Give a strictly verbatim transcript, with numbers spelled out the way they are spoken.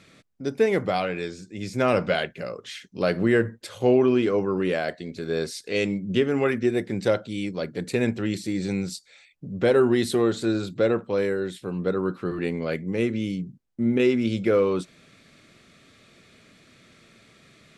The thing about it is he's not a bad coach. Like, we are totally overreacting to this. And given what he did at Kentucky, like the ten and three seasons, better resources, better players from better recruiting, like maybe, maybe he goes